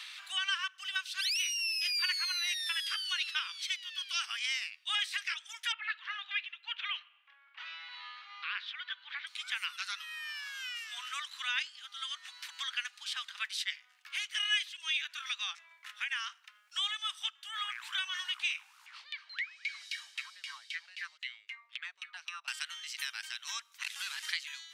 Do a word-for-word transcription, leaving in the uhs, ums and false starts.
কোৱালা হাপ বুলি ভাবছা নেকি একফালে খাব না একফালে থাপ মাৰি খা সেইটোতো তই হয়ে ঐ সৰকা উল্টা পাল্টা কথা নকবি কিন্তু কোঠলং আসলতে কথাটো কি জানা নাজানো মণ্ডল খুৰাই ইহঁতৰ লগত মোক ফুটবল কাৰণে পইচা উঠাব দিছে সেই কাৰণে আইছো মই ইহঁতৰ লগত হয় না নহলে মই শত্ৰুৰ লগত খুৰা মানুহ নেকি হিমা পন্তা খাৱা বাছানুৰ নিচিনা বাছানুত ভাত লৈ ভাত খাইছিলো